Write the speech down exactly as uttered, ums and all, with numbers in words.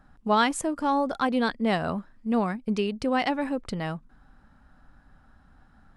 Why so called I do not know, nor, indeed, do I ever hope to know.